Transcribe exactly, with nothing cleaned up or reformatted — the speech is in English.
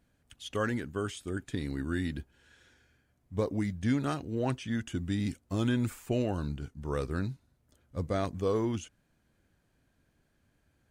Starting at verse thirteen, we read, "But we do not want you to be uninformed, brethren, about those